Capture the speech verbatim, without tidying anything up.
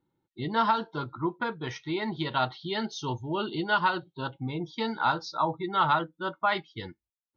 Innerhalb der Gruppe bestehen Hierarchien sowohl innerhalb der Männchen als auch innerhalb der Weibchen.